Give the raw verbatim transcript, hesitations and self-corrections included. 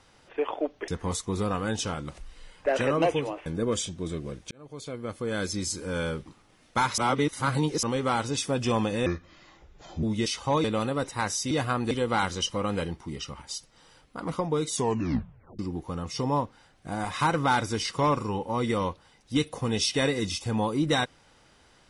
خوب بشه. سپاسگزارم انشالله. جناب خود باشید بزرگوارید. جناب خسروی وفای عزیز، بحث قبل فنی اسلامی ورزش و جامعه پویش‌های اعلانه و تأثیر همدلی ورزشکاران در این پویش‌ها هست. من میخوام با یک سوال شروع بکنم. شما هر ورزشکار رو آیا یک کنشگر اجتماعی در